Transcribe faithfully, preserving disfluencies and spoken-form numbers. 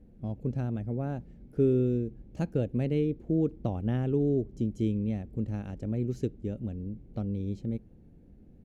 อ๋อคุณทาหมายความว่าคือถ้าเกิดไม่ได้พูดต่อหน้าลูกจริงๆเนี่ยคุณทาอาจจะไม่รู้สึกเยอะเหมือนตอนนี้ใช่ไหม